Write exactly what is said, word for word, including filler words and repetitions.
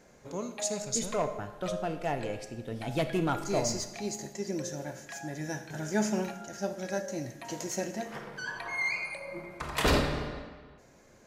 Λοιπόν, ξέχασα. Της το είπα. Τόσα παλικάρια έχει στη γειτονιά. Γιατί με αυτό. Τι εσείς ποιοι είστε, τι δημοσιογράφοι, εφημερίδα, ραδιόφωνο και αυτά που κρατάτε τι είναι. Και τι θέλετε.